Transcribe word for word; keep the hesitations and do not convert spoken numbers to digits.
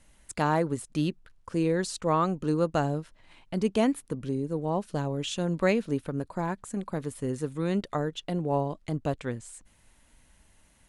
Sky was deep, clear, strong blue above, and against the blue the wallflowers shone bravely from the cracks and crevices of ruined arch and wall and buttress.